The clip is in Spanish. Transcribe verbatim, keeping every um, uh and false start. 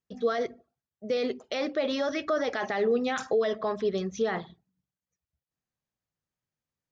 habitual de El Periódico de Cataluña o El Confidencial.